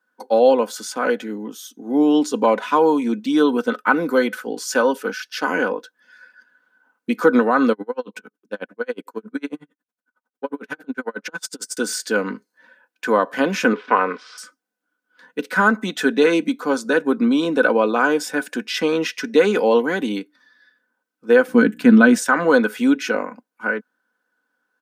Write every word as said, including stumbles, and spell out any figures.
all of society's rules about how you deal with an ungrateful, selfish child. We couldn't run the world that way, could we? What would happen to our justice system, to our pension funds? It can't be today, because that would mean that our lives have to change today already. Therefore, it can lie somewhere in the future, right?